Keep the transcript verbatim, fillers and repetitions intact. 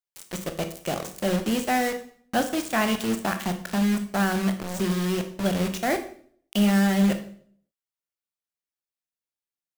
specific skills. So these are mostly strategies that have come from the literature, and